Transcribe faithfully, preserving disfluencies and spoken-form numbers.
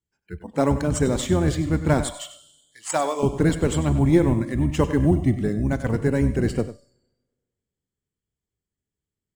reportaron cancelaciones y retrasos. El sábado, tres personas murieron en un choque múltiple en una carretera interestatal.